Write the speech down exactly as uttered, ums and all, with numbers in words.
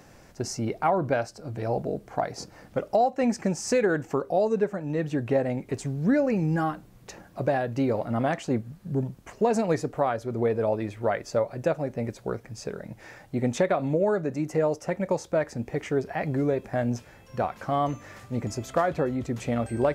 to see our best available price. But all things considered, for all the different nibs you're getting, it's really not a bad deal, and I'm actually pleasantly surprised with the way that all these write, so I definitely think it's worth considering. You can check out more of the details, technical specs, and pictures at goulet pens dot com, and you can subscribe to our YouTube channel if you like